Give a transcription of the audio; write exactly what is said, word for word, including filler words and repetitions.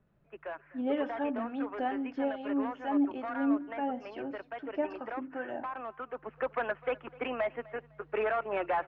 Il est le frère de Milton, Jerry Wilson et Dwayne Palacios, tous quatre footballeurs.